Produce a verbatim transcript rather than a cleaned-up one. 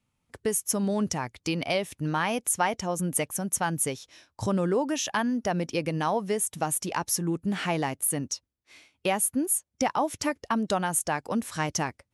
bis zum Montag, den elften Mai zweitausendsechsundzwanzig, chronologisch an, damit ihr genau wisst, was die absoluten Highlights sind. Erstens, der Auftakt am Donnerstag und Freitag.